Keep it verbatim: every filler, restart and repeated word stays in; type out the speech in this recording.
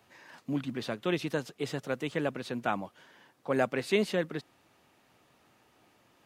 múltiples actores y esta, esa estrategia la presentamos con la presencia del presidente